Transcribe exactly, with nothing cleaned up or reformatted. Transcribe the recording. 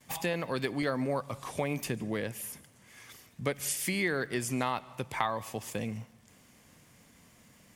often or that we are more acquainted with. But fear is not the powerful thing.